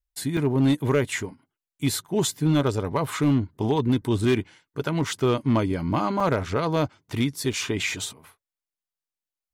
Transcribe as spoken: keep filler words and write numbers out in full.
Цированы врачом, искусственно разорвавшим плодный пузырь, потому что моя мама рожала тридцать шесть часов.